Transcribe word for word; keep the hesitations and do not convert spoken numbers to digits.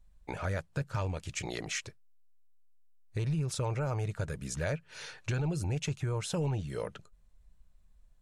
Hayatta kalmak için yemişti. elli yıl sonra Amerika'da bizler, canımız ne çekiyorsa onu yiyorduk.